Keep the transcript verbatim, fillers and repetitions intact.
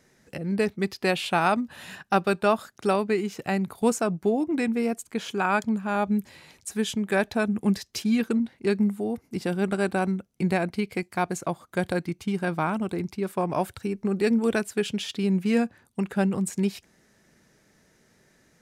Ende mit der Scham, aber doch, glaube ich, ein großer Bogen, den wir jetzt geschlagen haben zwischen Göttern und Tieren irgendwo. Ich erinnere dann, in der Antike gab es auch Götter, die Tiere waren oder in Tierform auftreten und irgendwo dazwischen stehen wir und können uns nicht